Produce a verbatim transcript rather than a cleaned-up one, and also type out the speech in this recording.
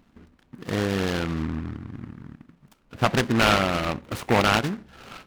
ε, θα πρέπει να σκοράρει